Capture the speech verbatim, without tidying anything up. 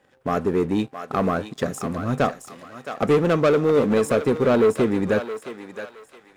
මාධ්‍යවේදී අමල් ජයසිංහ මහතා. අපි එහෙනම් බලමු මේ සතිය පුරා ලෝකයේ විවිධ